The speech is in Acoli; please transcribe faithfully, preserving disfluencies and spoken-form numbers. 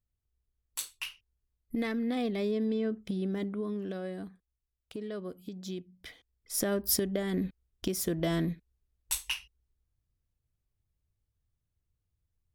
Nam Nile aye miyo pii madwong loyo ki lobo Egypt, South Sudan ki Sudan.